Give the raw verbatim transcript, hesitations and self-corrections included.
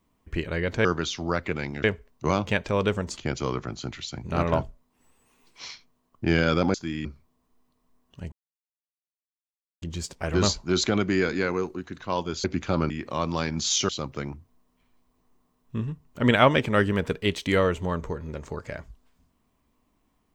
Pete, I got to Service Reckoning. Or, well, can't tell a difference. Can't tell a difference. Interesting. Not okay. at all. Yeah, that might be the. Like, you just, I don't there's, know. There's going to be a, yeah, well, we could call this become an online search something. Mm-hmm. I mean, I'll make an argument that H D R is more important than four K.